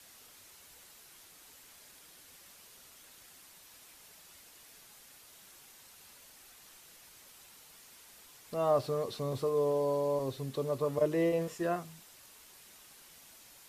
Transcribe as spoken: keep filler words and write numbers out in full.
No, sono, sono stato, sono tornato a Valencia